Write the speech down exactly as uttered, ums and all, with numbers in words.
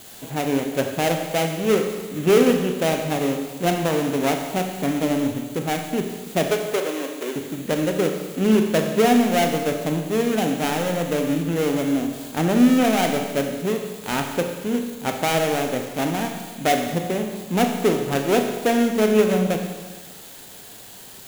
ಧಾರೆಯತ್ತ ಸಾರಸ್ಸಾಗಿಯೇ ವೇಣುಗೀತಾಧಾರೆ ಎಂಬ ಒಂದು ವಾಟ್ಸಾಪ್ ತಂಡವನ್ನು ಹುಟ್ಟುಹಾಕಿ ಸದಸ್ಯರನ್ನು ಸೇರಿಸಿದ್ದಲ್ಲದೆ ಈ ಪದ್ಯಾನುವಾದದ ಸಂಪೂರ್ಣ ಗಾಯನದ ವಿಡಿಯೋವನ್ನು ಅನನ್ಯವಾದ ಶ್ರದ್ಧೆ, ಆಸಕ್ತಿ, ಅಪಾರವಾದ ಶ್ರಮ, ಬದ್ಧತೆ ಮತ್ತು ಭಗವತ್ ಕೈಂಕರ್ಯವೆಂಬ